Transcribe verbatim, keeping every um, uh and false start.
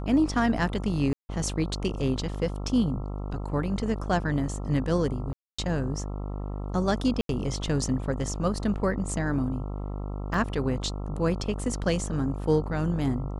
anytime after the youth has reached the age of fifteen, according to the cleverness and ability which he chose. A lucky day is chosen for this most important ceremony, after which the boy takes his place among full-grown men.